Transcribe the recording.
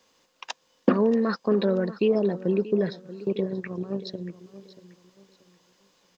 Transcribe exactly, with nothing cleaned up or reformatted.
Aún más controvertida, la película sugiere un romance en común.